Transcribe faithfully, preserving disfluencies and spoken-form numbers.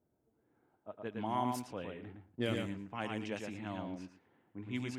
uh, that Moms played yeah. in Fighting Jesse Helms when he was